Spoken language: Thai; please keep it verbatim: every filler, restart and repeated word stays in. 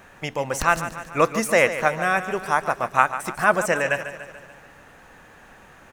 มีโปรโมชั่นลดพิเศษครั้งหน้าที่ลูกค้ากลับมาพัก สิบห้าเปอร์เซ็นต์ เลยนะ